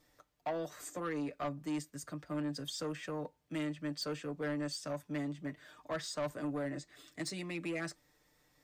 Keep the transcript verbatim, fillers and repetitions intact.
all three of these, these components of social management, social awareness, self-management, or self-awareness. And so you may be asking,